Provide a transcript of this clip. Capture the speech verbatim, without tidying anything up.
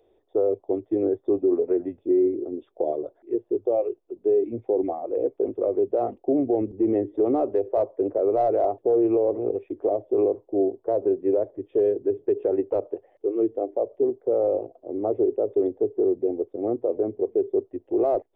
să continue studiul religiei în școală. Este doar de informare pentru a vedea cum vom dimensiona de fapt încadrarea școlilor și claselor cu cadre didactice de specialitate. Să nu uităm faptul că în majoritatea unităților de învățământ avem profesori titulari